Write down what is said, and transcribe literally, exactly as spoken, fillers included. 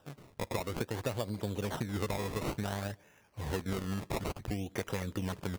právě jako ta hlavní konkurenční výhoda je, že jsme hodně přístupu ke klientům, na kterým